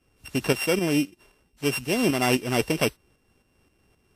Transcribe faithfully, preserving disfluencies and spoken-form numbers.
because suddenly this game, and I and I think I